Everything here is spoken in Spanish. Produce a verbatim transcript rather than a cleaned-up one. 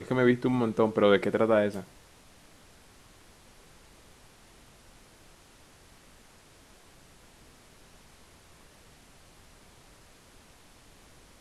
Es que me he visto un montón, pero ¿de qué trata esa?